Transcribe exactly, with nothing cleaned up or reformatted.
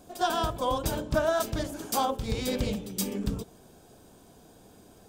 For the purpose of giving you